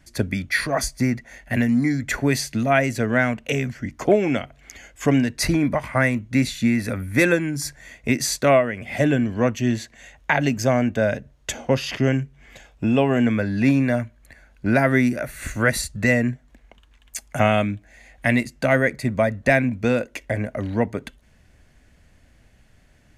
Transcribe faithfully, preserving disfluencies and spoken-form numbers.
to be trusted, and a new twist lies around every corner. From the team behind this year's Villains, it's starring Helen Rogers, Alexander Toshkren, Lauren Molina, Larry Fresden, um, and it's directed by Dan Burke and Robert